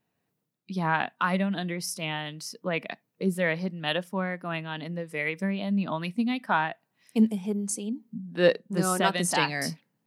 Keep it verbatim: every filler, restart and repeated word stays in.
yeah, I don't understand. Like, is there a hidden metaphor going on in the very, very end? The only thing I caught in the hidden scene, the the no, seventh not the stinger. Act.